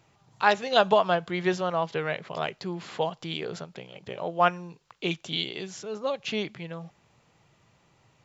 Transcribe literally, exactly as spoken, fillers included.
I think I bought my previous one off the rack for like two forty or something like that, or one eighty. It's, it's not cheap, you know.